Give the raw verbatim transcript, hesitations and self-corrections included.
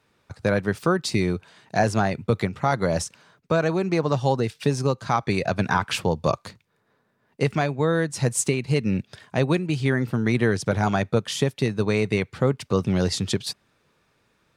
that I'd referred to as my book in progress, but I wouldn't be able to hold a physical copy of an actual book. If my words had stayed hidden, I wouldn't be hearing from readers about how my book shifted the way they approach building relationships